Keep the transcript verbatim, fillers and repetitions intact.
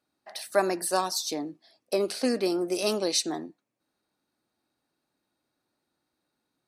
from exhaustion, including the Englishman.